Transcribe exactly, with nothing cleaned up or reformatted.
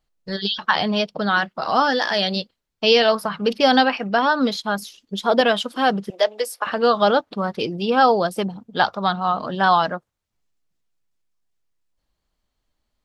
ليها حق ان هي تكون عارفة. اه لا يعني هي لو صاحبتي وانا بحبها مش هش... مش هقدر اشوفها بتتدبس في حاجة غلط وهتأذيها واسيبها، لا طبعا هقول لها واعرفها.